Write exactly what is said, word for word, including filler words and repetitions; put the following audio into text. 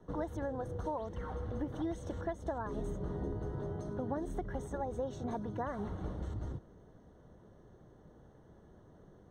Glycerin was cold, it refused to crystallize. But once the crystallization had begun,